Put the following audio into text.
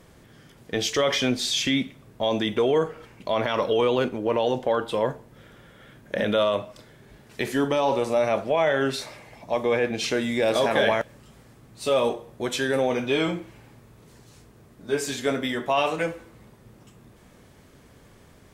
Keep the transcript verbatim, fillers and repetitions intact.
instructions sheet on the door on how to oil it and what all the parts are. And uh, if your bell does not have wires, I'll go ahead and show you guys okay. how to wire. So what you're going to want to do, this is going to be your positive.